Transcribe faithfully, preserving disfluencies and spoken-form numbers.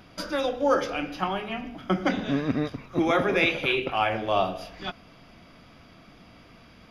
They're the worst, I'm telling you. Whoever they hate, I love.